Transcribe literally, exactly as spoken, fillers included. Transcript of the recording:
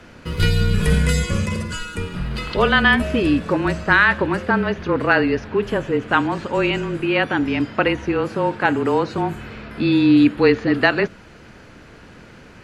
Hola Nancy, ¿cómo está? ¿Cómo están nuestros radioescuchas? Estamos hoy en un día también precioso, caluroso, y pues darles